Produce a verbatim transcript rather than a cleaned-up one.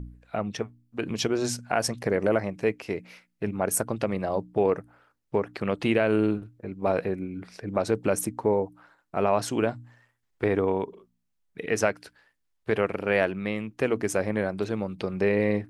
a muchas, ve- muchas veces hacen creerle a la gente de que el mar está contaminado por, porque uno tira el, el, va- el- el vaso de plástico a la basura, pero, exacto, pero realmente lo que está generando ese montón de,